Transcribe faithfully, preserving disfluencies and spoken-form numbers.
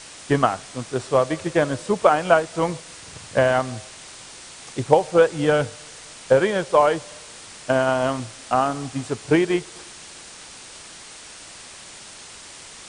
gemacht. Und das war wirklich eine super Einleitung. Ähm, ich hoffe, ihr erinnert euch ähm, an diese Predigt.